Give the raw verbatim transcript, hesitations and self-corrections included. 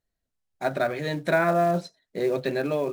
a través de entradas, eh, obtener lo-